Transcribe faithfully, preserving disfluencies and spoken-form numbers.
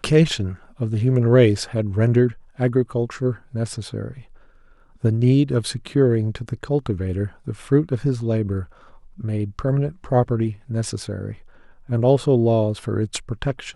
Education of the human race had rendered agriculture necessary. The need of securing to the cultivator the fruit of his labor made permanent property necessary, and also laws for its protection.